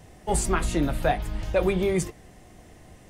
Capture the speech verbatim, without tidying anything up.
smashing effect that we used